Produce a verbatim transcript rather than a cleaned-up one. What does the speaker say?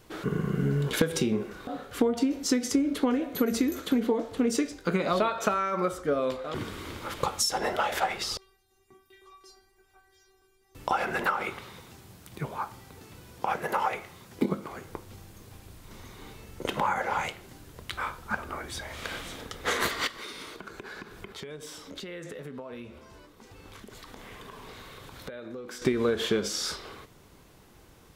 fifteen. fourteen, sixteen, twenty, twenty-two, twenty-four, twenty-six. Okay, I'll... Shot time, let's go. I've got sun in my face. I am the night. You know what? I'm the night. What night? Tomorrow night. Oh, I don't know what he's saying. Cheers. Cheers to everybody. That looks delicious.